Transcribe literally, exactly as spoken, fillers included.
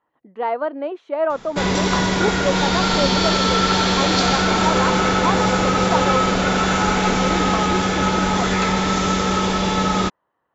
ड्रायव्हरने शेअर ऑटोमध्ये खूप लोकांना पोहोचवले आणि